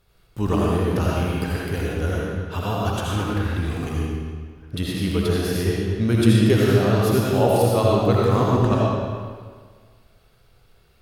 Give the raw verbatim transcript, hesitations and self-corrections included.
پرانے تاریخ گھر کے اندر ہوا اچانک ٹھنڈی ہو گئی، جس کی وجہ سے میں جن کے خیال سے خوف زدہ ہو کر کانپ اٹھا۔